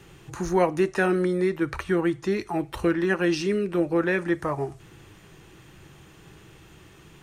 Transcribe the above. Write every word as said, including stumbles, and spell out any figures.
pouvoir déterminer de priorité entre les régimes dont relèvent les parents.